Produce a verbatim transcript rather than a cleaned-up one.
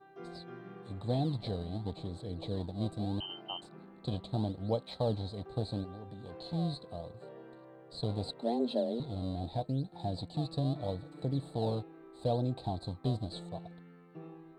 A grand jury, which is a jury that meets in to determine what charges a person will be accused of. So this grand jury in Manhattan has accused him of thirty-four felony counts of business fraud.